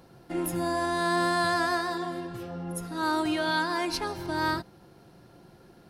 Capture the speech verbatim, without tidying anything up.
在草原上发